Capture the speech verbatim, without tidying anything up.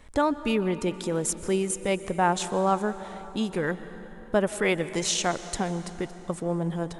"Don't be ridiculous, please," begged the bashful lover, eager, but afraid of this sharp-tongued bit of womanhood.